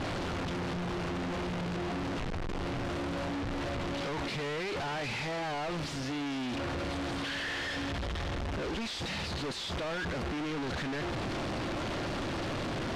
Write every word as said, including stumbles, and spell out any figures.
Okay, I have the, at least the start of being able to connect